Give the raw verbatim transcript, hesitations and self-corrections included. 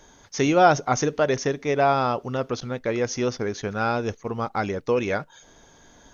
Se iba a hacer parecer que era una persona que había sido seleccionada de forma aleatoria